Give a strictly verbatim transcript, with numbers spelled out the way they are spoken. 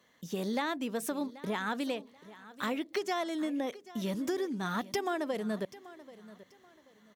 എല്ലാ ദിവസവും രാവിലെ അഴുക്കുചാലിൽ നിന്ന് എന്തൊരു നാറ്റമാണ് വരുന്നത്.